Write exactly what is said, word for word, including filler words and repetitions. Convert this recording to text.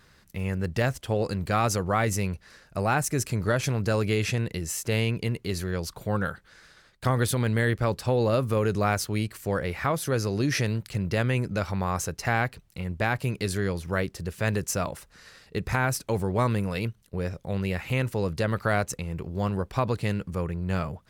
And the death toll in Gaza rising. Alaska's congressional delegation is staying in Israel's corner. Congresswoman Mary Peltola voted last week for a House resolution condemning the Hamas attack and backing Israel's right to defend itself. It passed overwhelmingly, with only a handful of Democrats and one Republican voting no.